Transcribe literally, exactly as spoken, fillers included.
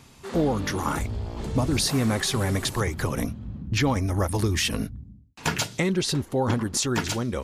or dry. Mother C M X Ceramic Spray Coating. Join the revolution. Andersen four hundred series window.